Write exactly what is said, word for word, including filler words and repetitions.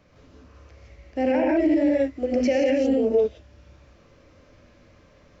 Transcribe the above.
Корабль на мультяжный воздух.